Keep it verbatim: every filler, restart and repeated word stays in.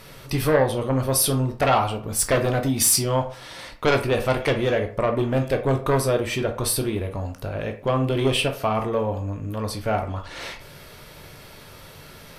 tifoso, come fosse un ultracio, scatenatissimo, quello ti deve far capire che probabilmente qualcosa è riuscito a costruire Conte, e quando riesce a farlo non, non lo si ferma.